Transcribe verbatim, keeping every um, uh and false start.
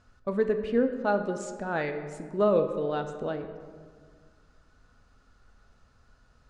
Over the pure cloudless sky was the glow of the last light.